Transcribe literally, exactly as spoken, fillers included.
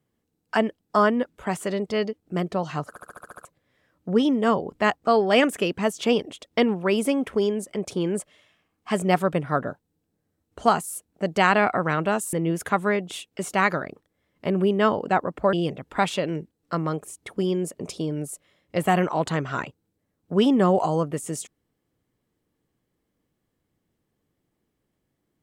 an unprecedented mental health. We know that the landscape has changed, and raising tweens and teens has never been harder. Plus, the data around us, the news coverage, is staggering. And we know that reporting and depression amongst tweens and teens is at an all-time high. We know all of this is true.